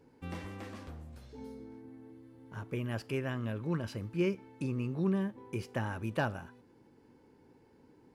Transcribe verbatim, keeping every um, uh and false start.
Apenas quedan algunas en pie y ninguna está habitada.